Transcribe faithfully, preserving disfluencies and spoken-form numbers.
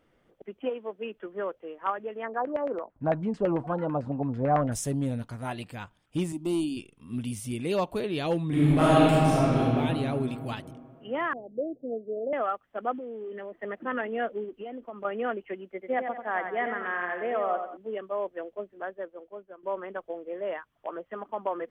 kupitia hivyo vitu vyote. Hawajaliangalia hilo. Na jinsi walivyofanya mazungumzo yao na semina na kadhalika, hizi bei mlizielewa kweli au mlimbali au ilikuwaje? Yeah, bei tumezielewa kwa sababu inasemekana wenyewe, yani kwamba wenyewe walichojitetea mpaka jana na leo asubuhi, ambao viongozi baadhi ya viongozi ambao wameenda kuongelea wamesema kwamba